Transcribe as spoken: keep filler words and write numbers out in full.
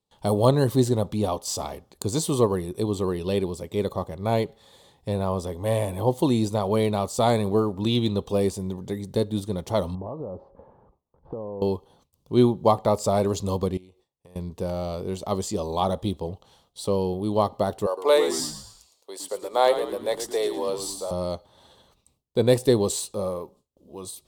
I wonder if he's going to be outside, because this was already, it was already late. It was like eight o'clock at night. And I was like, man, hopefully he's not waiting outside and we're leaving the place and that dude's going to try to mug us. So we walked outside. There was nobody. And uh, there's obviously a lot of people. So we walked back to our place. We spent the night. And the next day was, uh, the next day was, uh, was